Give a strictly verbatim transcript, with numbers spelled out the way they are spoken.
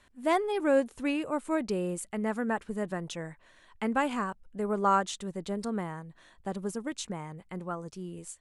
Then they rode three or four days, and never met with adventure, and by hap they were lodged with a gentleman that was a rich man and well at ease.